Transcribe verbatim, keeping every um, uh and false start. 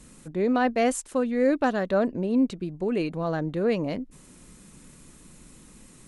I'll do my best for you, but I don't mean to be bullied while I'm doing it.